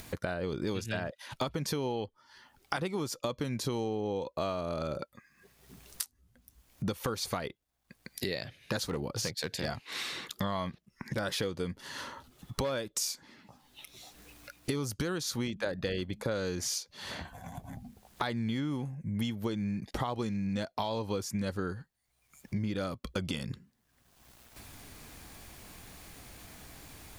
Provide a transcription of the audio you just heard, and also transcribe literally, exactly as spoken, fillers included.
like that. It was, it was mm-hmm. that up until, I think it was up until uh, the first fight. Yeah, that's what it was. I think so too. Yeah, um, that I showed them, but it was bittersweet that day because I knew we wouldn't probably ne- all of us never meet up again.